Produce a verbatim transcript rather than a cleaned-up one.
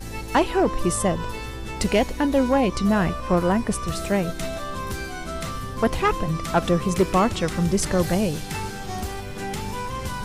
"I hope," he said, "to get underway tonight for Lancaster Strait." What happened after his departure from Disco Bay?